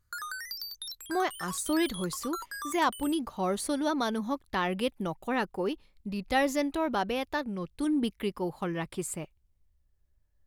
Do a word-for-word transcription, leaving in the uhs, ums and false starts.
মই আচৰিত হৈছো যে আপুনি ঘৰ চলোৱা মানুহক টাৰ্গেট নকৰাকৈ ডিটাৰ্জেণ্টৰ বাবে এটা নতুন বিক্ৰী কৌশল ৰাখিছে।